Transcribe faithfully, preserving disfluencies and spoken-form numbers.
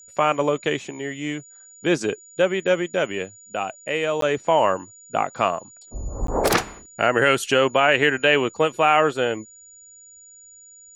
Find a location near you. Visit w w w dot a l a farm dot com. I'm your host, Joe Byatt, here today with Clint Flowers and